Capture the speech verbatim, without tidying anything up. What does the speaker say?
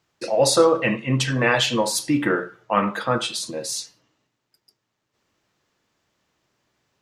He is also an international speaker on consciousness.